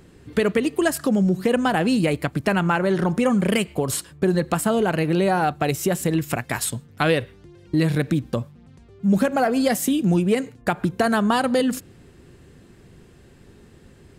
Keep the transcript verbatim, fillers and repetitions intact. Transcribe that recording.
Pero películas como Mujer Maravilla y Capitana Marvel rompieron récords, pero en el pasado la regla parecía ser el fracaso. A ver, les repito. Mujer Maravilla sí, muy bien. Capitana Marvel